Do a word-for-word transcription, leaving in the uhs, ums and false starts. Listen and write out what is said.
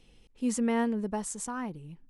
He's a man of the best society.